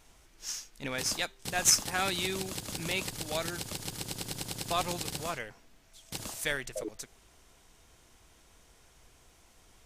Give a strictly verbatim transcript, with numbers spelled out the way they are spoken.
Anyways, yep, that's how you make water, bottled water. Very difficult to